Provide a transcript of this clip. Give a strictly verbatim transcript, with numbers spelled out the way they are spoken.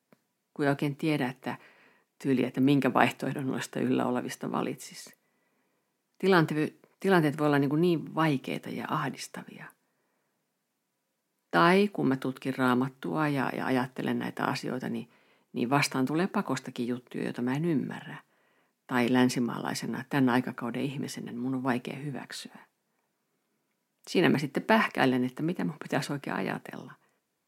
kun ei oikein tiedä, että tyyli, että minkä vaihtoehdon noista yllä olevista valitsisi. Tilanteet, tilanteet voi olla niin, kuin niin vaikeita ja ahdistavia. Tai kun mä tutkin Raamattua ja, ja ajattelen näitä asioita, niin, niin vastaan tulee pakostakin juttuja, joita mä en ymmärrä. Tai länsimaalaisena tämän aikakauden ihmisenä mun on vaikea hyväksyä. Siinä mä sitten pähkäilen, että mitä mun pitäisi oikein ajatella.